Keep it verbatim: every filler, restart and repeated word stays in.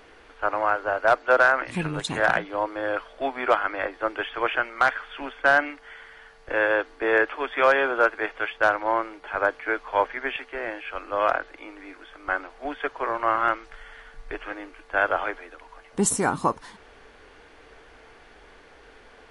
سلام و عرض ادب دارم. انشالله که ایام خوبی رو همه عزیزان داشته باشن. مخصوصاً به توصیه‌های وزارت بهداشت درمان توجه کافی بشه که انشالله از این ویروس منحوس کرونا هم بتونیم زودتر رهایی پیدا بکنیم. بسیار خوب.